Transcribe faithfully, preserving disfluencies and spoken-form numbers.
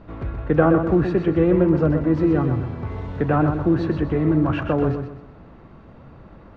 Gedana púsid a géimen zan a gizi yang. Gedana púsid a géimen mas gawas.